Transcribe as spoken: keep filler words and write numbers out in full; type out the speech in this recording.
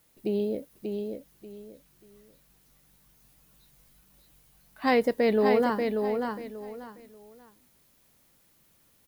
ดีดีดีใครจะไปรู้ล่ะ